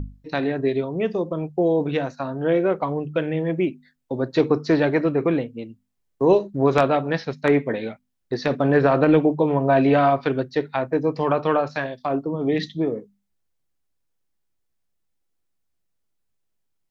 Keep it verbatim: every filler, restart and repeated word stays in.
थालियां दे रहे होंगे तो अपन को भी आसान रहेगा काउंट करने में भी। और बच्चे खुद से जाके तो देखो लेंगे नहीं, तो वो ज्यादा अपने सस्ता ही पड़ेगा। जैसे अपन ने ज्यादा लोगों को मंगा लिया फिर बच्चे खाते तो थोड़ा थोड़ा सा है, फालतू में वेस्ट भी होएगा।